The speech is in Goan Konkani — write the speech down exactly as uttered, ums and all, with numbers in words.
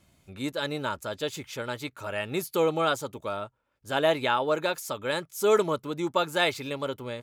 संगीत आनी नाचाच्या शिक्षणाची खऱ्यांनीच तळमळ आसा तुका, जाल्यार ह्या वर्गाक सगळ्यांत चड म्हत्व दिवपाक जाय आशिल्लें मरे तुवें.